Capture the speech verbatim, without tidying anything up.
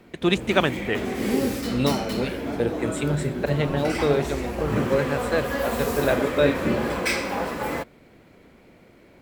turísticamente. No, güey, pero es que encima si estás en auto es lo mejor que puedes hacer, hacerte la ruta de